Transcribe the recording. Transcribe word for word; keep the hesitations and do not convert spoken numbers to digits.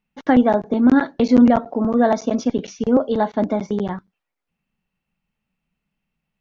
La ferida al tema és un lloc comú de la ciència-ficció i la fantasia.